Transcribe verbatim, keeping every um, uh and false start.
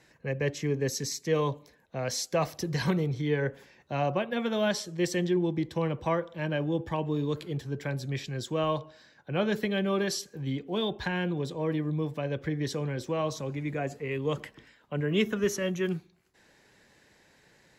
And I bet you this is still uh, stuffed down in here. Uh, but nevertheless, this engine will be torn apart, and I will probably look into the transmission as well. Another thing I noticed, the oil pan was already removed by the previous owner as well. So I'll give you guys a look underneath of this engine.